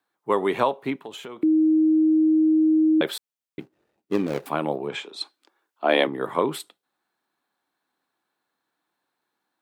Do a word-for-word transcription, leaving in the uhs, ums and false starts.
where we help people show life in their final wishes. I am your host,